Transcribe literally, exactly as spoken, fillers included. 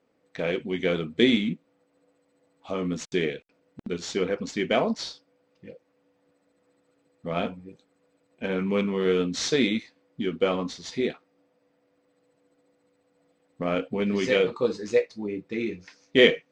Okay, we go to B, home is there. Let's see what happens to your balance. Yep. Right? And when we're in C, your balance is here. Right? When is we that go because is that where D is? Yeah.